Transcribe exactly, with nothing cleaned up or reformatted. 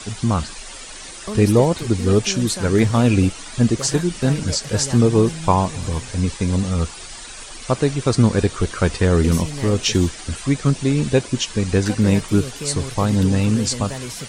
and must. They laud the virtues very highly, and exhibit them as estimable far above anything on earth. But they give us no adequate criterion of virtue, and frequently that which they designate with so fine a name is but